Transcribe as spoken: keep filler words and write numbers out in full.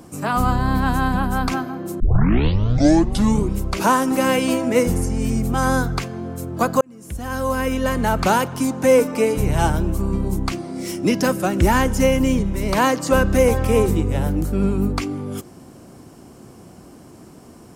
Sawa Gotu panga imezima kwako ni sawa, ila nabaki peke yangu. Nitafanyaje nimeachwa peke yangu?